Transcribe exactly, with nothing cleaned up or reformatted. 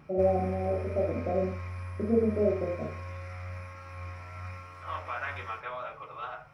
Para esta ventana, ese tipo de cosas. No, para que me acabo de acordar.